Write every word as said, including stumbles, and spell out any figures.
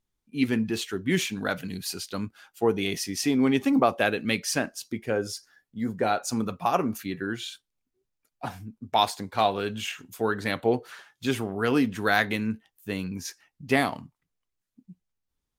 even distribution revenue system for the A C C. And when you think about that, it makes sense because you've got some of the bottom feeders, Boston College, for example, just really dragging things down.